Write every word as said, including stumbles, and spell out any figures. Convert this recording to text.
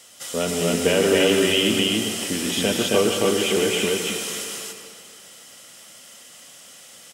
Running battery lead to the center post of the switch.